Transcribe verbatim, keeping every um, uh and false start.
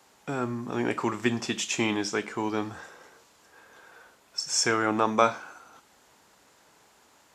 Um, I think they're called vintage tuners, they call them. That's the serial number.